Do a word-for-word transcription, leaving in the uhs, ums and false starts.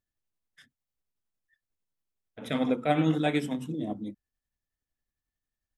अच्छा, मतलब करण औजला के सॉन्ग सुने आपने?